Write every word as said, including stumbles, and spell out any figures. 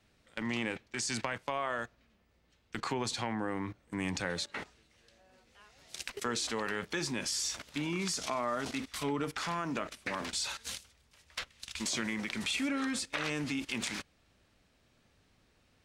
I mean it. This is by far the coolest homeroom in the entire school. First order of business. These are the code of conduct forms concerning the computers and the internet.